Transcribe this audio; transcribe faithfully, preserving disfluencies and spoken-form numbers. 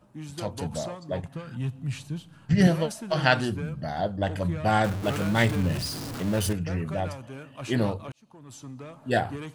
talked about. Like, you ever had it bad, like a bad, like a nightmare, a nursery dream that, you know, yeah.